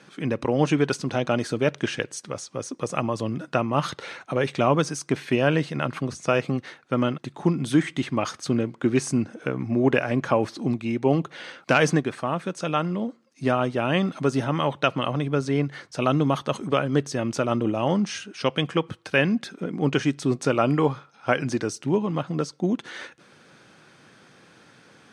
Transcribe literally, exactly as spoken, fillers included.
In der Branche wird das zum Teil gar nicht so wertgeschätzt, was, was, was Amazon da macht. Aber ich glaube, es ist gefährlich, in Anführungszeichen, wenn man die Kunden süchtig macht zu einer gewissen äh, Mode-Einkaufsumgebung. Da ist eine Gefahr für Zalando. Ja, jein, aber sie haben auch, darf man auch nicht übersehen, Zalando macht auch überall mit. Sie haben Zalando Lounge, Shopping Club Trend. Im Unterschied zu Zalando halten sie das durch und machen das gut.